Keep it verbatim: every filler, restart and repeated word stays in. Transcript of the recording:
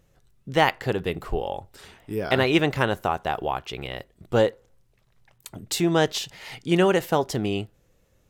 that could have been cool. Yeah. And I even kind of thought that watching it. But too much, you know what it felt to me?